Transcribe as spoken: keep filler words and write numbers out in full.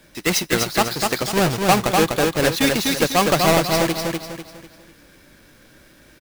Eksitega sakslastega suhelnud pangatöötajatele süüdistused pangasaladuseks.